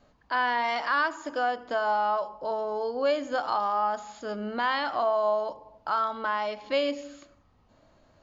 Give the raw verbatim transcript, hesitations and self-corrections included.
I asked uh, with a smile on my face.